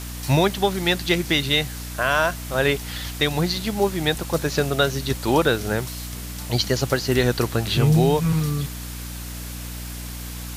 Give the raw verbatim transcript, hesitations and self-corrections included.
Um monte de movimento de R P G. Ah, olha aí. Tem um monte de movimento acontecendo nas editoras, né? A gente tem essa parceria Retropunk Jambô. Uhum.